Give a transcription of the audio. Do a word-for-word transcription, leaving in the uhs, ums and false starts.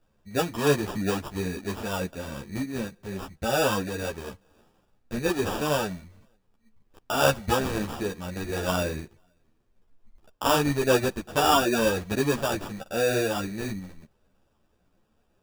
don't go to see those kids. It's like, uh, you get this dialogue that I do. The nigga's son, I've done this shit, my nigga, like, I don't even know get the child, but it was like some, uh, like,